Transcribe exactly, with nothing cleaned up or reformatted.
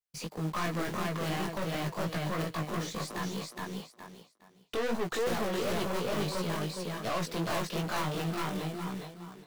kun kaivoin kaivoja ja kotekosistani. Touhuksia oli erikoisia ja ostin kaikkien kallein.